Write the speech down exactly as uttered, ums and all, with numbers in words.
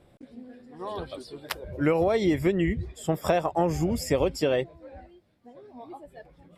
Le roi y est venu, son frère Anjou s'est retiré.